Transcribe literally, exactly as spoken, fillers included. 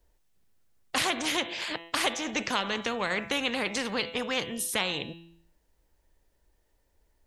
I did, I did the comment the word thing and it just went, it went insane.